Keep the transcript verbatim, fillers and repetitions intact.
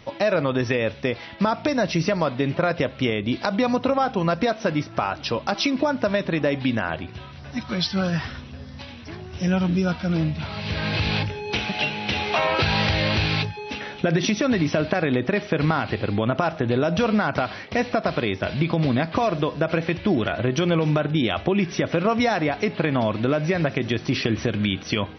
erano deserte, ma appena ci siamo addentrati a piedi abbiamo trovato una piazza di spaccio a cinquanta metri dai binari. E questo è, è il loro bivaccamento. La decisione di saltare le tre fermate per buona parte della giornata è stata presa di comune accordo da Prefettura, Regione Lombardia, Polizia Ferroviaria e Trenord, l'azienda che gestisce il servizio.